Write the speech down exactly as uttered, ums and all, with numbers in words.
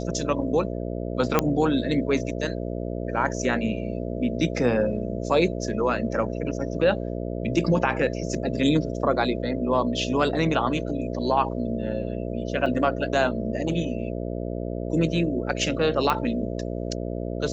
شفتش دراجون بول، بس دراجون بول الانمي كويس جدا. بالعكس يعني بيديك آه، فايت، اللي هو انت لو بتحب الفايت وكده بيديك متعه كده، تحس بادرينالين وانت بتتفرج عليه، فاهم؟ اللي هو مش اللي هو الانمي العميق اللي يطلعك من آه، يشغل دماغك، لا ده ده انمي كوميدي واكشن كده يطلعك من المود.